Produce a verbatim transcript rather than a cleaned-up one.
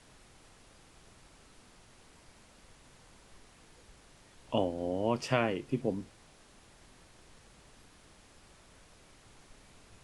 อ๋อใช่ที่ผม